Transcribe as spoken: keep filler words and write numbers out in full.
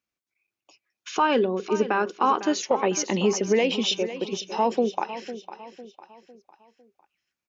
Firelord is about Arthur's rise and his relationship with his powerful wife.